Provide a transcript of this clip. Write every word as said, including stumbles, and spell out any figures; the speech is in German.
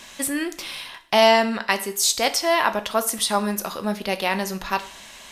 ähm, als jetzt Städte, aber trotzdem schauen wir uns auch immer wieder gerne so ein paar